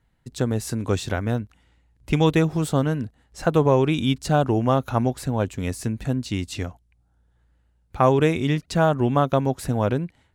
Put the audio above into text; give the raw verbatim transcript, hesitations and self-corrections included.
시점에 쓴 것이라면 디모데후서는 사도 바울이 이 차 로마 감옥 생활 중에 쓴 편지이지요. 바울의 일 차 로마 감옥 생활은